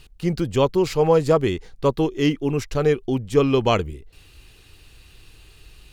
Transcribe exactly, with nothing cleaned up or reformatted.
কিন্তু যত সময় যাবে তত এই অনুষ্ঠানের ঔজ্জ্বল্য বাড়বে